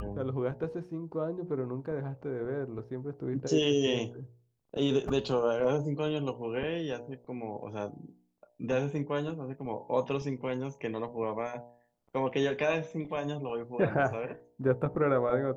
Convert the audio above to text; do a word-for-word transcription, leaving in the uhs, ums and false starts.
O sea, lo jugaste hace cinco años, pero nunca dejaste de verlo, siempre estuviste ahí Sí, presente. y de, de hecho, hace cinco años lo jugué y hace como, o sea, de hace cinco años, hace como otros cinco años que no lo jugaba, como que yo cada cinco años lo voy jugando, ¿sabes? Ya estás programado en